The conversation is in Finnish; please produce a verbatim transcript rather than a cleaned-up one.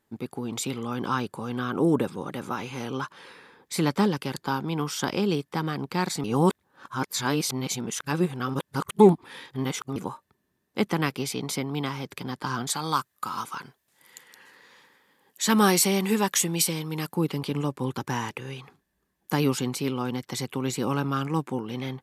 kuin silloin aikoinaan uuden vuoden vaiheella, sillä tällä kertaa minussa eli tämän kärsimys että näkisin sen minä hetkenä tahansa lakkaavan. Samaiseen hyväksymiseen minä kuitenkin lopulta päädyin. Tajusin silloin, että se tulisi olemaan lopullinen,